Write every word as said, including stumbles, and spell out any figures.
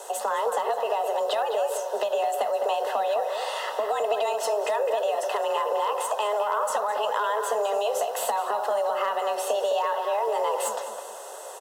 Lines. I hope you guys have enjoyed these videos that we've made for you. We're going to be doing some drum videos coming up next, and we're also working on some new music, so hopefully we'll have a new C D out here in the next